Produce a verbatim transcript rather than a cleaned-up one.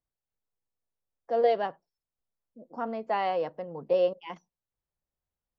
ก็เลยแบบความในใจอะอยากเป็นหมูเด้งไง